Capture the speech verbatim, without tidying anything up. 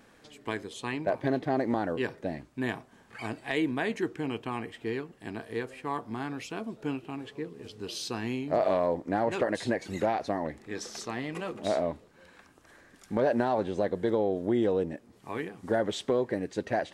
Just play the same. That pentatonic minor yeah. thing. Now, an A major pentatonic scale and an F sharp minor seventh pentatonic scale is the same. Uh-oh. Now we're notes. starting to connect some dots, aren't we? It's the same notes. Uh-oh. Well, that knowledge is like a big old wheel, isn't it? Oh, yeah. Grab a spoke and it's attached